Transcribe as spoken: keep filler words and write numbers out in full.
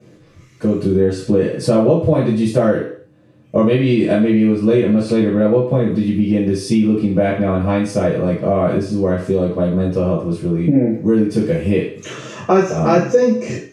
go through their split. So at what point did you start, or maybe uh, maybe it was late, much later, but at what point did you begin to see, looking back now in hindsight, like, oh, this is where I feel like my mental health was really, hmm. really took a hit? I th- um, I think